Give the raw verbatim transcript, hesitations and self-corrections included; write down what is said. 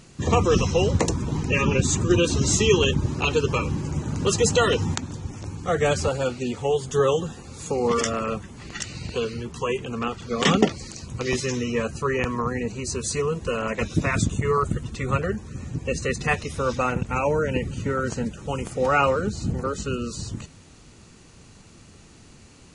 cover the hole, and I'm going to screw this and seal it onto the boat. Let's get started. Alright guys, so I have the holes drilled for uh, the new plate and the mount to go on. I'm using the uh, three M Marine Adhesive Sealant. Uh, I got the Fast Cure fifty-two hundred. It stays tacky for about an hour and it cures in twenty-four hours versus